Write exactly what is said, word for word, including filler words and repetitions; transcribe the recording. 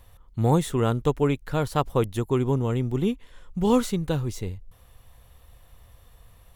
মই চূড়ান্ত পৰীক্ষাৰ চাপ সহ্য কৰিব নোৱাৰিম বুলি বৰ চিন্তা হৈছে।